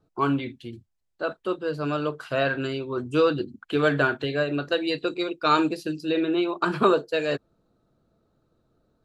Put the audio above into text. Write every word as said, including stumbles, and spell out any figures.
On duty. तब तो फिर समझ लो खैर नहीं, वो जो केवल डांटेगा, मतलब ये तो केवल काम के सिलसिले में नहीं, वो अना बच्चा का